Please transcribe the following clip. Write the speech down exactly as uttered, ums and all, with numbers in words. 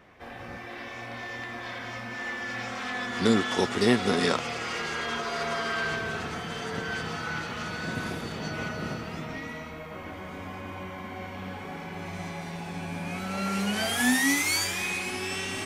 Nul problemen, ja.